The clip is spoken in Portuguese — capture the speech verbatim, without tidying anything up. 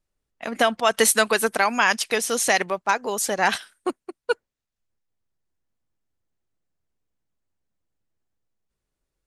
Então pode ter sido uma coisa traumática e o seu cérebro apagou, será?